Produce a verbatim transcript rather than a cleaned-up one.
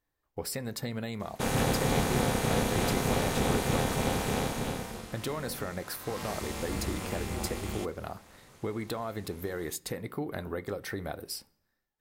or send the team an email at technical at b t financial group dot com. And join us for our next fortnightly B T Academy technical webinar, where we dive into various technical and regulatory matters.